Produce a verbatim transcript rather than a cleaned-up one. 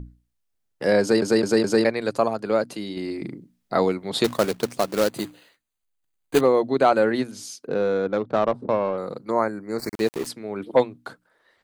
آه، زي زي زي زي الأغاني اللي طالعة دلوقتي، أو الموسيقى اللي بتطلع دلوقتي تبقى موجودة على الريلز. آه، لو تعرفها، نوع الميوزك ديت اسمه الفونك.